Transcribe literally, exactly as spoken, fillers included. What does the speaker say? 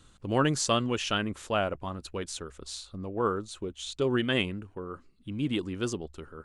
The morning sun was shining flat upon its white surface, and the words, which still remained, were immediately visible to her.